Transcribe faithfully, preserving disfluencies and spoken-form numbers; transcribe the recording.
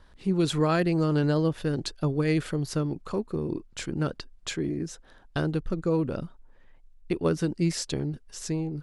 He was riding on an elephant away from some cocoa nut trees and a pagoda. It was an Eastern scene.